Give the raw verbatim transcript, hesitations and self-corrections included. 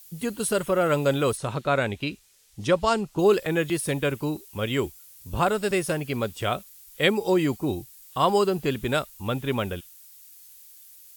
విద్యుత్తు సరఫరా రంగంలో సహకారానికి జపాన్ కోల్ ఎనర్జీ సెంటర్కు మరియు భారతదేశానికి మధ్య ఎంఒయుకు ఆమోదం తెలిపిన మంత్రిమండలి